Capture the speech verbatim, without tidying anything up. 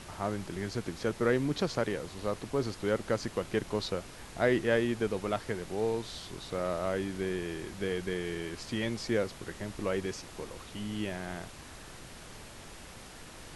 Ajá, de inteligencia artificial, pero hay muchas áreas, o sea, tú puedes estudiar casi cualquier cosa. Hay, hay de doblaje de voz, o sea, hay de, de, de ciencias, por ejemplo, hay de psicología.